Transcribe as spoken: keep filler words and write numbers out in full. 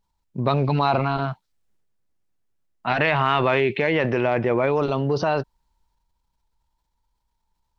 Bunk मारना। अरे हाँ भाई, क्या याद दिला दिया भाई, वो लंबू सा।